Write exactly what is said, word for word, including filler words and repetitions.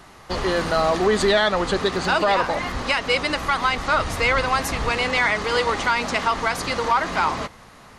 In uh, Louisiana, which I think is incredible. Oh, yeah. yeah, they've been the frontline folks. They were the ones who went in there and really were trying to help rescue the waterfowl.